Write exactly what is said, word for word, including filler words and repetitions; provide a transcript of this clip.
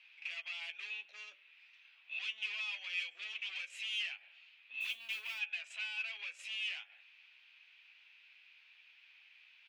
gabaninku mun yi wa wa yahudu wasiya mun yi wa nasara wasiya